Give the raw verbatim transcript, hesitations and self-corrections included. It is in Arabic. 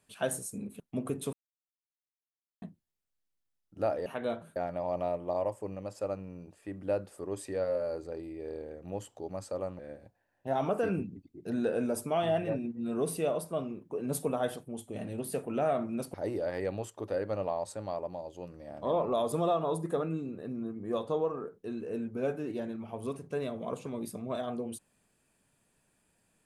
مش حاسس ان في ممكن تشوف لا حاجة. يعني هو انا اللي اعرفه ان مثلا في بلاد في روسيا زي موسكو مثلا، هي عامة في ال- اللي اسمعه في يعني بلاد. ان روسيا اصلا الناس كلها عايشة في موسكو، يعني روسيا كلها الناس كلها. حقيقة هي موسكو تقريبا العاصمة على ما اظن يعني اه ال- العاصمة، لا انا قصدي كمان ان يعتبر ال- البلاد يعني المحافظات التانية او ما اعرفش هم بيسموها ايه عندهم.